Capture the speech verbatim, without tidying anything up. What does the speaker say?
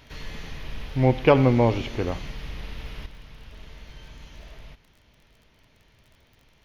Monte calmement jusque-là.